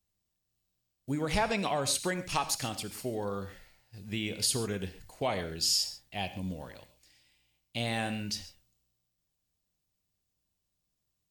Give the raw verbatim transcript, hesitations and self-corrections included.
We were having our Spring Pops concert for the assorted choirs at Memorial. And